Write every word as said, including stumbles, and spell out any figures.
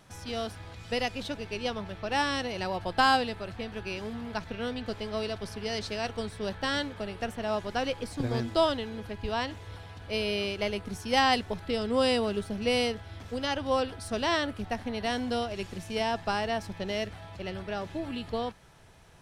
ver aquello que queríamos mejorar, el agua potable, por ejemplo, que un gastronómico tenga hoy la posibilidad de llegar con su stand, conectarse al agua potable, es un Tremendo. montón en un festival. Eh, la electricidad, el posteo nuevo, luces L E D, un árbol solar que está generando electricidad para sostener el alumbrado público.